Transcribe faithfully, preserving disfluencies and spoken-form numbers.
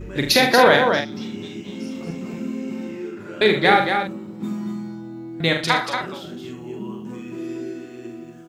The check correct. Hey, God, God. Damn tacos.